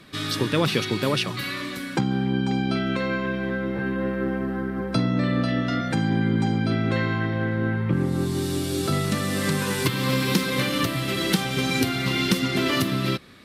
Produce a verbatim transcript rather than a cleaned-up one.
Escolteu això, escolteu això.